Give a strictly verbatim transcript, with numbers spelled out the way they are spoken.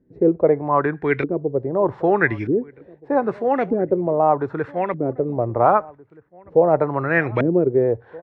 Help கிடைக்குமா அப்படின்னு போயிட்டுருக்கு. அப்போ பார்த்தீங்கன்னா ஒரு ஃபோன் அடிக்குது. சரி அந்த ஃபோனை போய் அட்டன் பண்ணலாம் அப்படின்னு சொல்லி ஃபோனை போய் அட்டன் பண்ணுறா. ஃபோன் அட்டன் பண்ணோன்னே எனக்கு பயமாக இருக்குது,